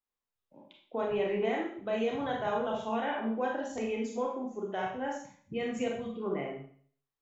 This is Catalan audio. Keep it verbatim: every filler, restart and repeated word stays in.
Quan hi arribem, veiem una taula fora amb quatre seients molt confortables i ens hi apoltronem.